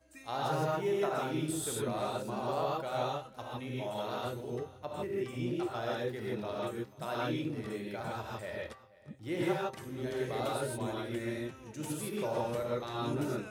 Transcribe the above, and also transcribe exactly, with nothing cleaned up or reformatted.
आज़ादी तालीम से मुराद माँ बाप का अपनी औलाद को अपने दीनी अक़ायद के मुताबिक तालीम देने का हक है। ये हक दुनिया के बाज़ मामलों में जुज़वी तौर पर कानूनन